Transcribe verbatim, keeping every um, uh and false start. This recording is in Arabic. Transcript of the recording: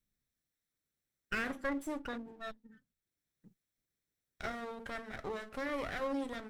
عارفة انتي كان اه كان واقعي قوي لما